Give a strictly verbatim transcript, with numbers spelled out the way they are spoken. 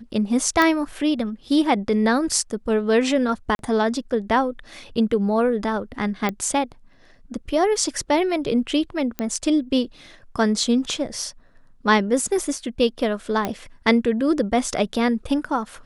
In his time of freedom, he had denounced the perversion of pathological doubt into moral doubt and had said, "The purest experiment in treatment may still be conscientious. My business is to take care of life and to do the best I can think of.